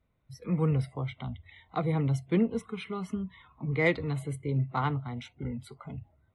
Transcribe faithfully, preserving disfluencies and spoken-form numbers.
ist im Bundesvorstand. Aber wir haben das Bündnis geschlossen, um Geld in das System Bahn reinspülen zu können.